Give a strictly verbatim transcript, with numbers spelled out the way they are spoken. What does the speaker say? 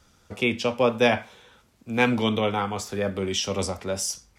a két csapat, de nem gondolnám azt, hogy ebből is sorozat lesz.